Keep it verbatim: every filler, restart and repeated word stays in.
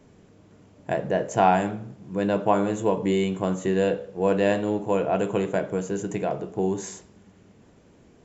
at that time when the appointments were being considered were there no other qualified persons to take up the post